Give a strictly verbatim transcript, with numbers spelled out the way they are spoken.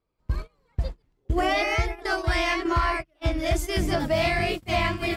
We're the Landmark, and this is a very family